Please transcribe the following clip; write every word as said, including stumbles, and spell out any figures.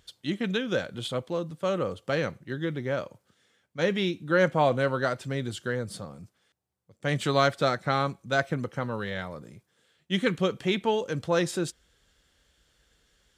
You can do that. Just upload the photos. Bam, you're good to go. Maybe grandpa never got to meet his grandson. With paint your life dot com, that can become a reality. You can put people and places